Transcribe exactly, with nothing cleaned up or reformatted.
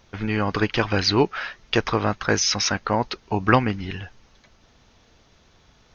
Avenue André Kervazo, quatre-vingt-treize, cent cinquante au Blanc-Mesnil